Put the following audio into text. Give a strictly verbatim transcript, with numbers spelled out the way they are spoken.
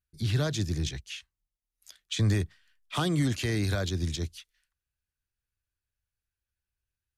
ihraç edilecek. Şimdi hangi ülkeye ihraç edilecek?